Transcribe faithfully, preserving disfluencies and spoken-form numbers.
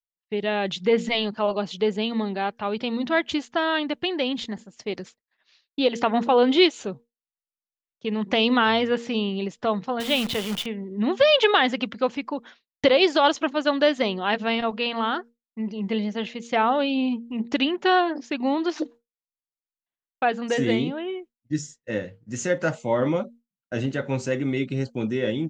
Feira de desenho, que ela gosta de desenho, mangá e tal, e tem muito artista independente nessas feiras. E eles estavam falando disso, que não tem mais, assim, eles estão falando, gente, a gente não vende mais aqui, porque eu fico três horas para fazer um desenho. Aí vem alguém lá, inteligência artificial, e em trinta segundos faz um Sim, desenho e. de, é, de certa forma, a gente já consegue meio que responder aí